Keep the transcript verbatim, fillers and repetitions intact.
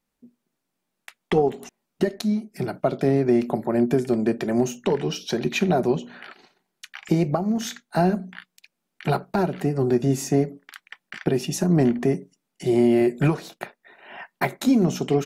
todos. Y aquí en la parte de componentes donde tenemos todos seleccionados, eh, vamos a la parte donde dice precisamente eh, lógica. Aquí nosotros